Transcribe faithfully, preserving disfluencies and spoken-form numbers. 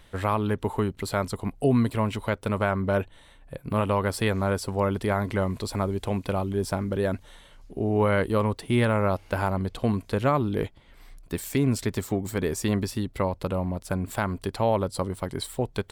rally på sju procent, så kom omikron tjugosjätte november. Några dagar senare så var det lite grann glömt och sen hade vi tomterally i december igen. Och jag noterar att det här med tomterally, det finns lite fog för det. C N B C pratade om att sedan femtiotalet så har vi faktiskt fått ett